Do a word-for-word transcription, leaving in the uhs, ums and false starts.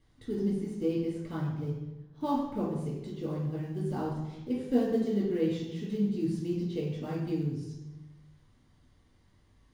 'Twas Missus Davis kindly, half promising to join her in the south if further deliberation should induce me to change my views.